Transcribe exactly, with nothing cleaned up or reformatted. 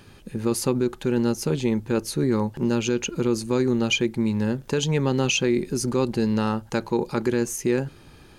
w osoby, które na co dzień pracują na rzecz rozwoju naszej gminy. Też nie ma naszej zgody na taką agresję.